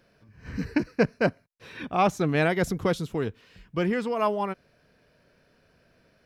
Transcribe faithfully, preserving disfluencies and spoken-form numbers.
Awesome, man. I got some questions for you. But here's what I want to